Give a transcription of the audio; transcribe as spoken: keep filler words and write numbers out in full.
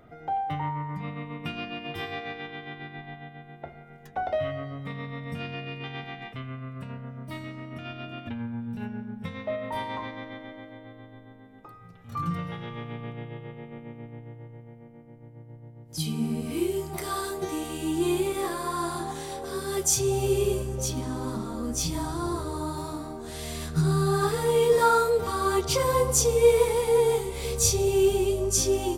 军港的夜啊啊，静悄悄，海浪把针尖轻轻